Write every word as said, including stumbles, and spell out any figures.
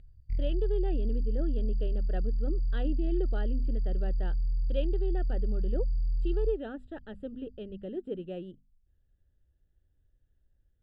రెండువేల ఎనిమిదిలో ఎన్నికైన ప్రభుత్వం ఐదేళ్లు పాలించిన తర్వాత రెండువేల పదమూడులో చివరి రాష్ట్ర అసెంబ్లీ ఎన్నికలు జరిగాయి.